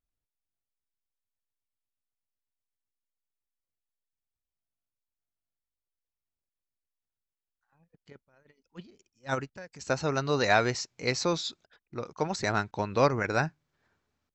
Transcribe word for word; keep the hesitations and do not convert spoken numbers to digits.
Qué padre. Oye, y ahorita que estás hablando de aves, esos, lo- ¿cómo se llaman? Cóndor, ¿verdad?